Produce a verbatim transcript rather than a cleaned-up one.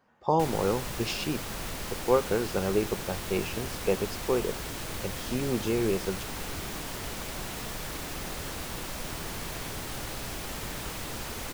Palm oil is cheap, but workers on illegal plantations get exploited, and huge areas of